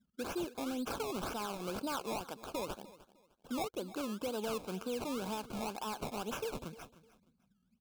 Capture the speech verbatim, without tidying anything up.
You see, an insane asylum is not like a prison. To make a good getaway from prison, you have to have outside assistance.